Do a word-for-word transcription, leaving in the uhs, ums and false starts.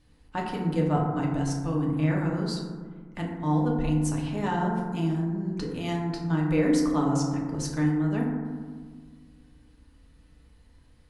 I can give up my best bow and arrows, and all the paints I have, and, and my bear's claws necklace, Grandmother.